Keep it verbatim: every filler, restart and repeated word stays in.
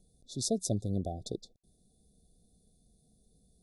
She said something about it.